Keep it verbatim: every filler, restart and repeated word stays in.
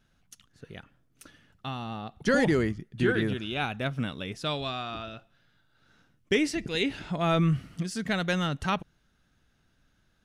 So yeah. Uh, jury cool. duty. Jury duty. Yeah, definitely. So uh, basically, um, this has kind of been on the top.